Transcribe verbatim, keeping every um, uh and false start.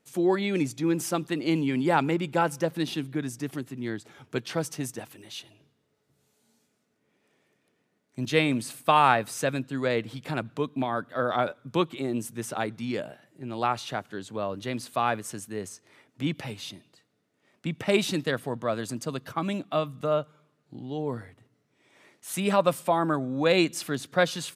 for you and he's doing something in you. And yeah, maybe God's definition of good is different than yours, but trust his definition. In James five, seven through eight, he kind of bookmarked or uh, bookends this idea in the last chapter as well. In James five, it says this, be patient. Be patient, therefore, brothers, until the coming of the Lord. See how the farmer waits for his precious